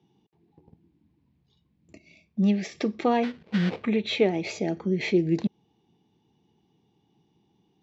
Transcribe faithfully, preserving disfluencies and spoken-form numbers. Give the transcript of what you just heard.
Не выступай, не включай всякую фигню.